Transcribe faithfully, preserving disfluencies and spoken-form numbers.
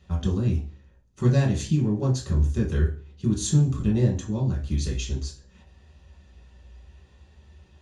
without delay, for that if he were once come thither, he would soon put an end to all accusations,